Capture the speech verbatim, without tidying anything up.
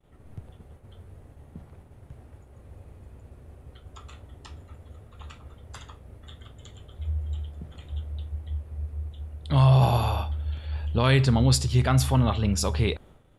Oh, Leute, man musste hier ganz vorne nach links. Okay.